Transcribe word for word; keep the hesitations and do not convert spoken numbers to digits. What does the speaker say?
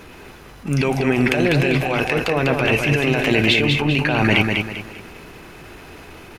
Documentales del cuarteto han aparecido en la televisión pública americana.